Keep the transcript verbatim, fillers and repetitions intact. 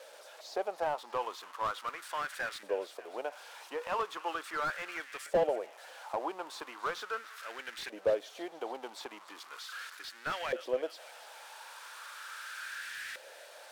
seven thousand dollars in prize money, five thousand dollars for the winner. You're eligible if you are any of the following: a Wyndham City resident, a Wyndham City-based student, a Wyndham City business. There's no age limits.